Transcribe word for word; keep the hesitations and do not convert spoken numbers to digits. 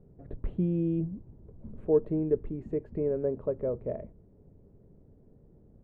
P fourteen to P sixteen and then click OK.